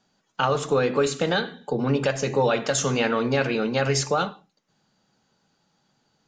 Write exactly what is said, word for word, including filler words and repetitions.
Ahozko ekoizpena, komunikatzeko gaitasunean oinarri-oinarrizkoa.